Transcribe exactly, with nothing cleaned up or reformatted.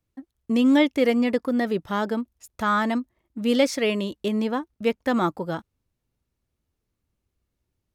നിങ്ങൾ തിരഞ്ഞെടുക്കുന്ന വിഭാഗം, സ്ഥാനം, വില ശ്രേണി എന്നിവ വ്യക്തമാക്കുക.